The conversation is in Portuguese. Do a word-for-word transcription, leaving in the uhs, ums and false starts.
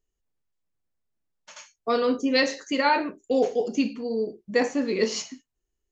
Ou não tiveste que tirar, ou, ou, tipo, dessa vez.